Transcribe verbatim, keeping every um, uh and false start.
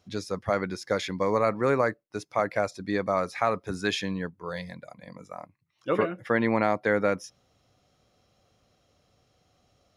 just a private discussion. But what I'd really like this podcast to be about is how to position your brand on Amazon. Okay. For, for anyone out there that's